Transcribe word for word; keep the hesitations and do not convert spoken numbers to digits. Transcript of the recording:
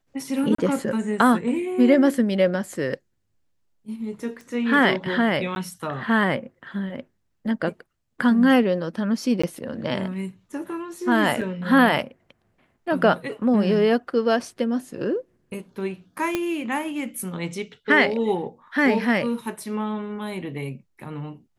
知らなかっいいです。たです。あ、見れまえす、見れます。ー、えめちゃくちゃいいはい、情報を聞きはい、ました。はい、はい。なんかえ、うん。考えるの楽しいですよいや、ね。めっちゃ楽しいではい、すよね。はい。なあの、んかえ、もう予うん。約はしてます？えっと、一回来月のエジプトはい、をはい、往復はい、はちまんマイルで、あの、